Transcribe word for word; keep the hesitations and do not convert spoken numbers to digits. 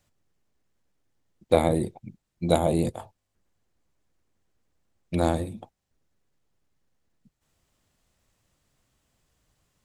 ده حقيقة. ده حقيقة. ده حقيقة.